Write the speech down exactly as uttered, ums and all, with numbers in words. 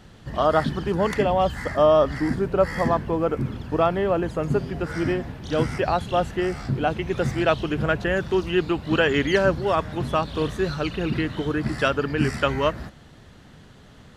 राष्ट्रपति भवन के अलावा दूसरी तरफ हम आपको अगर पुराने वाले संसद की तस्वीरें या उसके आसपास के इलाके की तस्वीर आपको दिखाना चाहें तो ये जो पूरा एरिया है वो आपको साफ तौर से हल्के हल्के कोहरे की चादर में लिपटा हुआ